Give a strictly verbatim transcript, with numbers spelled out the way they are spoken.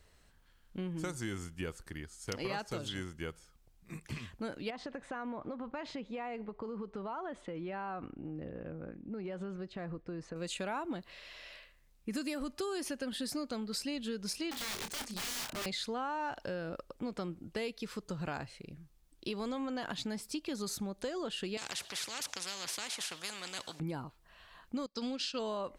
Угу. Це звіздець, Кріс. Це я просто теж. Звіздець. Ну, я ще так само, ну, по-перше, я якби коли готувалася, я, ну, я зазвичай готуюся вечорами, і тут я готуюся, там щось, ну, там досліджую, досліджую, і тут я знайшла, ну, там, деякі фотографії. І воно мене аж настільки засмутило, що я аж пішла, сказала Саші, щоб він мене обняв. Ну, тому що